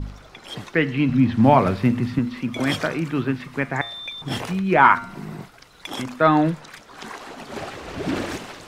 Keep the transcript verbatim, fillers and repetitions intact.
pedindo esmolas entre cento e cinquenta e duzentos e cinquenta reais por dia. Então,